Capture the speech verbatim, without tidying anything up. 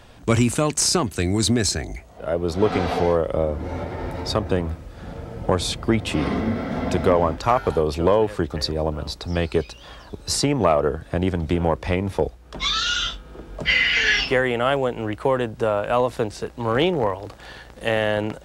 but he felt something was missing. I was looking for uh, something more screechy to go on top of those low frequency elements to make it seem louder and even be more painful. Gary and I went and recorded uh, elephants at Marine World, and